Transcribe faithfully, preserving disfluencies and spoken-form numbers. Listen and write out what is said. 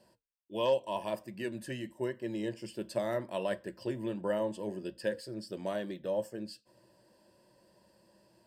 Well, I'll have to give them to you quick in the interest of time. I like the Cleveland Browns over the Texans, the Miami Dolphins.